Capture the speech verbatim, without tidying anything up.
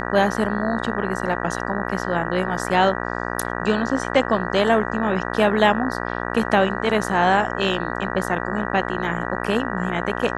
puede hacer mucho porque se la pasa como que sudando demasiado. Yo no sé si te conté la última vez que hablamos que estaba interesada en empezar con el patinaje, ¿ok? Imagínate que